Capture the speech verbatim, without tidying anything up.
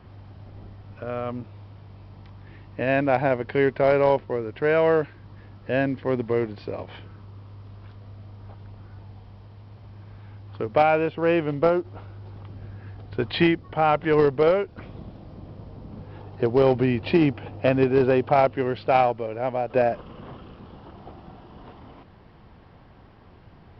Um, and I have a clear title for the trailer and for the boat itself. So buy this Raven boat. It's a cheap, popular boat. It will be cheap, and it is a popular style boat. How about that?